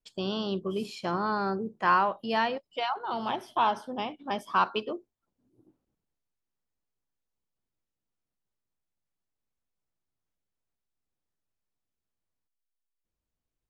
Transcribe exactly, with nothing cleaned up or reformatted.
tempo, lixando e tal. E aí o gel não, mais fácil, né? Mais rápido.